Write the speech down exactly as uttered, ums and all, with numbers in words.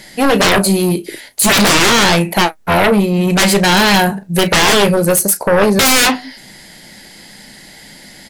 é legal de, de olhar e tal, e imaginar, ver bairros, essas coisas. É.